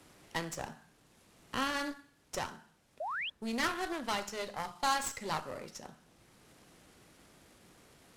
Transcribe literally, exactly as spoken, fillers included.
Enter. And done. We now have invited our first collaborator.